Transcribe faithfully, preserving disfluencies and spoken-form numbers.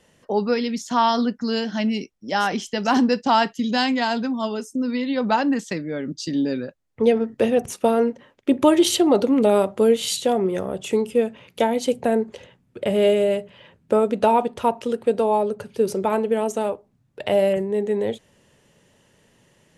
O böyle bir sağlıklı, hani ya işte ben de tatilden geldim havasını veriyor. Ben de seviyorum chill'leri. Ya evet, ben bir barışamadım da barışacağım ya. Çünkü gerçekten eee, böyle bir daha bir tatlılık ve doğallık katıyorsun. Ben de biraz daha eee, ne denir?